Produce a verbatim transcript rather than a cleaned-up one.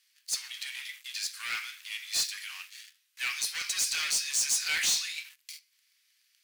So when you do need it, you just grab it and you stick it on. Now this, what this does is this actually